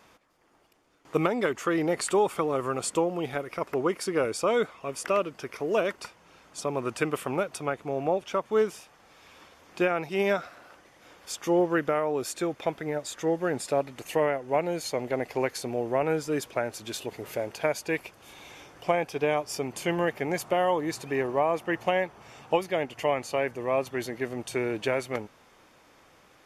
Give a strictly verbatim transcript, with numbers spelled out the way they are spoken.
The mango tree next door fell over in a storm we had a couple of weeks ago, so I've started to collect some of the timber from that to make more mulch up with. Down here, strawberry barrel is still pumping out strawberry and started to throw out runners, so I'm going to collect some more runners. These plants are just looking fantastic. Planted out some turmeric in this barrel. It used to be a raspberry plant. I was going to try and save the raspberries and give them to Jasmine.